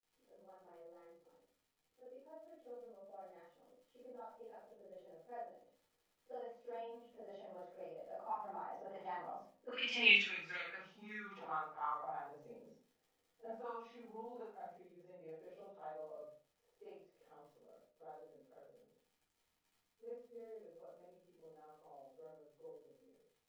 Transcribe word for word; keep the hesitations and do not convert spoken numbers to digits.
and won by a landslide. But because her children were foreign nationals, she could not take up the position of president. So a strange position was created, a compromise with the generals, who continued to exert a huge amount of power behind the scenes. And so she ruled the country using the official title of state counselor rather than president. This period is what many people now call Burma's golden years.